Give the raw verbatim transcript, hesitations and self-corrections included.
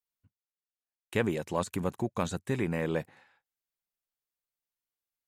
Kävijät laskivat kukkansa telineelle.